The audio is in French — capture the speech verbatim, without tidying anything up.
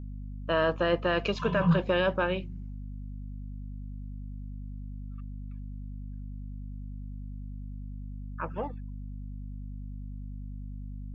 T'as, t'as, t'as, qu'est-ce que t'as préféré à Paris? Ah bon?